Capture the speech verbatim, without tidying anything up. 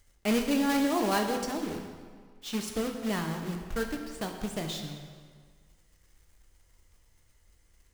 Anything I know, I will tell you. She spoke now with perfect self-possession.